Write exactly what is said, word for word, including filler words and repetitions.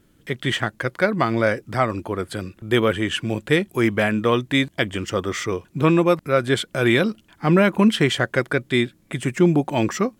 একটি সাক্ষাৎকার বাংলায় ধারণ করেছেন দেবাশিস মোথে, ওই ব্যান্ড দলটির একজন সদস্য। ধন্যবাদ রাজেশ আরিয়াল। আমরা এখন সেই সাক্ষাৎকারটির কিছু চুম্বক অংশ